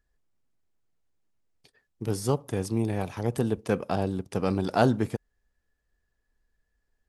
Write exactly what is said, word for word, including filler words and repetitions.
بالظبط يا زميلي، هي الحاجات اللي بتبقى اللي بتبقى من القلب كده.